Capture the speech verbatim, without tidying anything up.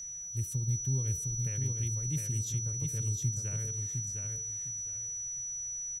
le forniture, le forniture per il primo edificio per poterlo utilizzare, per poterlo utilizzare